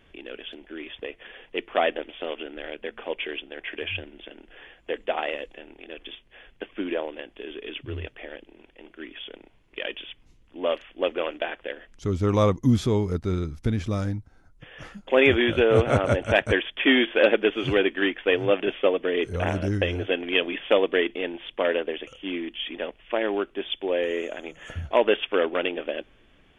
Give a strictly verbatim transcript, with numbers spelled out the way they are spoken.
you notice in Greece. They they pride themselves in their their cultures and their traditions and their diet, and you know, just the food element is, is really apparent in, in Greece. And yeah, I just love love going back there. So is there a lot of ouzo at the finish line? Plenty of ouzo. Um, in fact, there's two. Uh, this is where the Greeks, they love to celebrate yeah, uh, do, things, yeah. and you know, we celebrate in Sparta. There's a huge, you know, firework display. I mean, all this for a running event.